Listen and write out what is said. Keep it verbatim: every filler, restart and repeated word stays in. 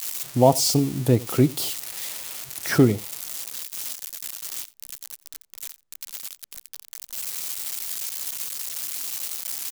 Watson ve Crick, Curie.